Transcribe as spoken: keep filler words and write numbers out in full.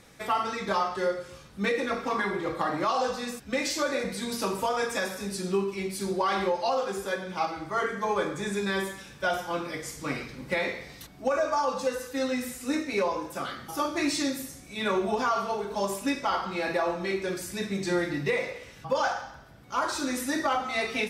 family doctor, make an appointment with your cardiologist. Make sure they do some further testing to look into why you're all of a sudden having vertigo and dizziness that's unexplained, okay? What about just feeling sleepy all the time? Some patients, you know, will have what we call sleep apnea that will make them sleepy during the day. But actually, sleep apnea can